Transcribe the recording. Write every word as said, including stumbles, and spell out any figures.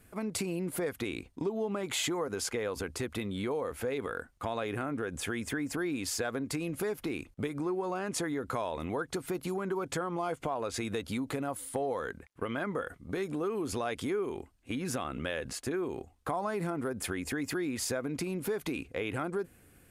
seventeen fifty. Lou will make sure the scales are tipped in your favor. Call eight hundred, three three three, one seven five zero. Big Lou will answer your call and work to fit you into a term life policy that you can afford. Remember, Big Lou's like you. He's on meds too. Call eight hundred, three three three, one seven five zero. eight hundred